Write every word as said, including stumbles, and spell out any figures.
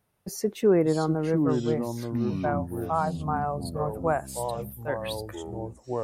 It is situated on the River Wist, about five miles northwest of Thirsk.